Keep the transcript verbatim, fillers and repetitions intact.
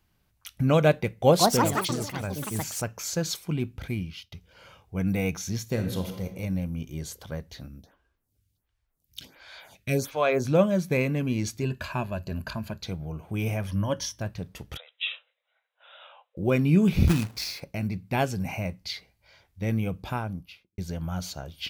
Know that the gospel of Jesus Christ is successfully preached when the existence of the enemy is threatened. As for as long as the enemy is still covered and comfortable, we have not started to preach. When you hit and it doesn't hurt, then your punch is a massage.